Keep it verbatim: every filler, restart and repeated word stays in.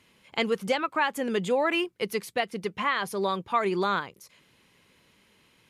And with Democrats in the majority, it's expected to pass along party lines.